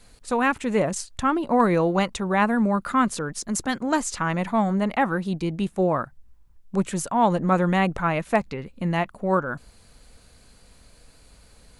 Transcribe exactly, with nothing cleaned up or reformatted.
So after this, Tommy Oriole went to rather more concerts and spent less time at home than ever he did before, which was all that Mother Magpie affected in that quarter.